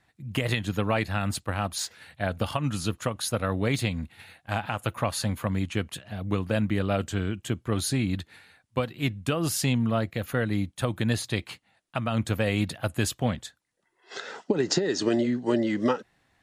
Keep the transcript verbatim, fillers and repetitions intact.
get into the right hands, perhaps uh, the hundreds of trucks that are waiting uh, at the crossing from Egypt uh, will then be allowed to, to proceed. But it does seem like a fairly tokenistic amount of aid at this point. Well, it is when you when you match